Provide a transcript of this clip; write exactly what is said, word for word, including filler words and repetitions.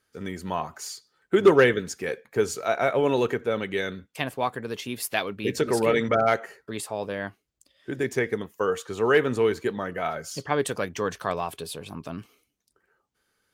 in these mocks. Who'd the Ravens get? Because I, I want to look at them again. Kenneth Walker to the Chiefs. That would be. They took a running back. Breece Hall there. Who'd they take in the first? Because the Ravens always get my guys. They probably took like George Karlaftis or something.